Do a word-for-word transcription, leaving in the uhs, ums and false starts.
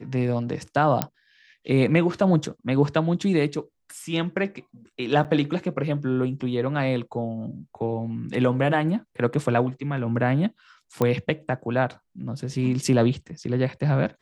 de donde estaba. Eh, me gusta mucho, me gusta mucho y de hecho siempre que eh, las películas que por ejemplo lo incluyeron a él con, con El Hombre Araña, creo que fue la última El Hombre Araña, fue espectacular. No sé si, si la viste, si la llegaste a ver.